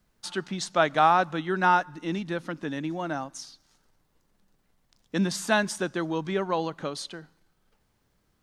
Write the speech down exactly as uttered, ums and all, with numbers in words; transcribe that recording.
masterpiece by God, but you're not any different than anyone else. In the sense that there will be a roller coaster.